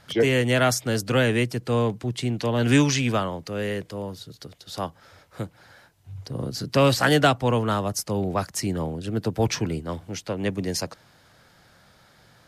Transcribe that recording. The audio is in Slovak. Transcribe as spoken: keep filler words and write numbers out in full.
Že... Tie nerastné zdroje, viete, to Putin to len využíva, no. To je, to, to, to sa... To, to sa nedá porovnávať s tou vakcínou, že sme to počuli, no. Už to nebudem sa...